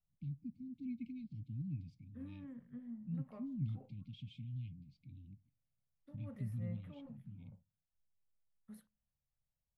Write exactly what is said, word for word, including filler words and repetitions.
バックカントリー的なやつだと思うんですけどね。うんうん、なんか競技って私知らないんですけど、そうですね、競技は。